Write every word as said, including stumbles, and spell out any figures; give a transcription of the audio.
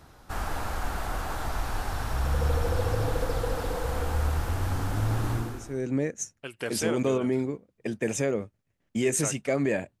Del mes, El el tercero, segundo creo. domingo, el tercero. Y ese sí Exacto. cambia.